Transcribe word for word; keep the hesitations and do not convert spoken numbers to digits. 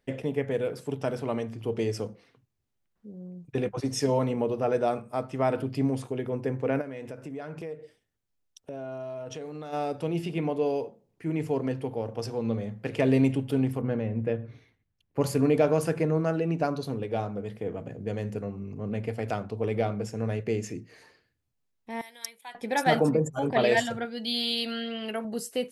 tecniche per sfruttare solamente il tuo peso, Mm. delle posizioni in modo tale da attivare tutti i muscoli contemporaneamente. Attivi anche, eh, cioè una, tonifichi in modo più uniforme il tuo corpo, secondo me, perché alleni tutto uniformemente. Forse l'unica cosa che non alleni tanto sono le gambe, perché vabbè, ovviamente non, non è che fai tanto con le gambe se non hai pesi. Eh, no, infatti, però Sta a penso che compensare in comunque a livello palestra. proprio di mh, robustezza